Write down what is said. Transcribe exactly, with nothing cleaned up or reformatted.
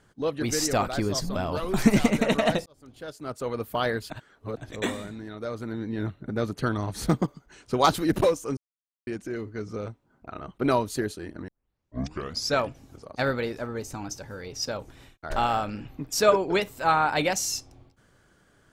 Loved your we video, stalk you as well. I saw some chestnuts over the fires, so, uh, and you know that was an you know that was a turn off. So, so watch what you post on media too, because uh, I don't know. But no, seriously, I mean. Okay. So awesome. everybody, everybody's telling us to hurry. So, right. um, so with uh, I guess